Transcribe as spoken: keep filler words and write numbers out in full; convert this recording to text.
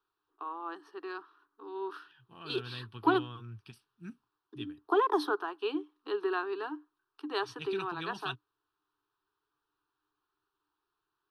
Oh, en serio. Uf. Oh, la verdad, el Pokémon... ¿Qué? ¿Mm? Dime. ¿Cuál era su ataque? ¿El de la vela? ¿Qué te hace? Es te lleva a la casa.